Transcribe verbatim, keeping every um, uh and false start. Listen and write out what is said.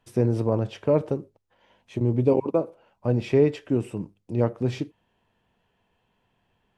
listenizi bana çıkartın. Şimdi bir de orada hani şeye çıkıyorsun yaklaşık